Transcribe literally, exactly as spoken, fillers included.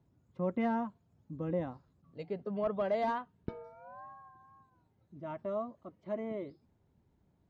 छोटे आ बड़े आ। लेकिन तुम और बड़े आ जाटो अक्षरे